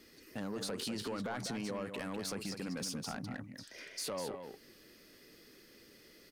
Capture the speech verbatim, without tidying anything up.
And it looks like he's going back to New York, and it looks like he's going to miss some time here. So